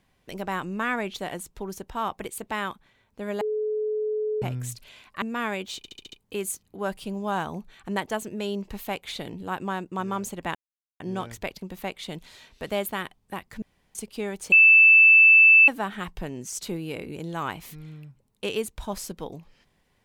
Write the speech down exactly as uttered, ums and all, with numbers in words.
something about marriage that has pulled us apart, but it's about the relationship text. Mm. And marriage is working well, and that doesn't mean perfection. Like my my mum yeah. said about not yeah. expecting perfection, but there's that that security. Whatever happens to you in life, mm. it is possible.